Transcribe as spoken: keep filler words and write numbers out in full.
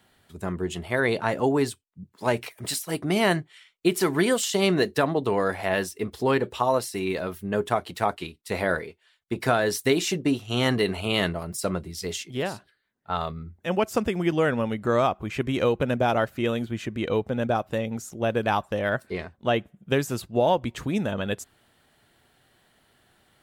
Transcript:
with Umbridge and Harry, I always like, I'm just like, man, it's a real shame that Dumbledore has employed a policy of no talkie-talkie to Harry, because they should be hand in hand on some of these issues. Yeah. Um, and what's something we learn when we grow up? We should be open about our feelings. We should be open about things, let it out there. Yeah. Like, there's this wall between them, and it's